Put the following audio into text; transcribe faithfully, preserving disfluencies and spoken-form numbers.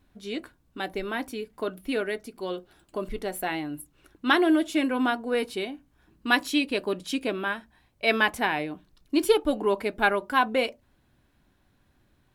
Logic, Mathematics kod Theoretical Computer Science. Manono chenro mag weche, ma chike kod chike ma ema tayo. Nitie pogruok e paro ka be